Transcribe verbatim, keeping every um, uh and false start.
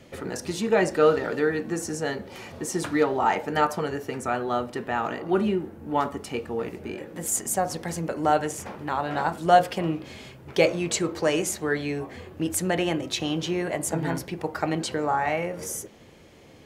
from this, because you guys go there. There, this isn't, this is real life, and that's one of the things I loved about it. What do you want the takeaway to be? This sounds depressing, but love is not enough. Love can get you to a place where you meet somebody and they change you, and sometimes mm-hmm. people come into your lives